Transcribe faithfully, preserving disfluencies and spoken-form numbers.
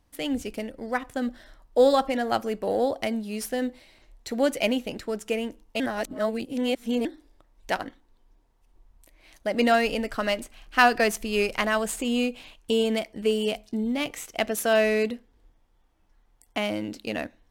things. You can wrap them all up in a lovely ball and use them towards anything, towards getting done. Let me know in the comments how it goes for you, and I will see you in the next episode. And, you know,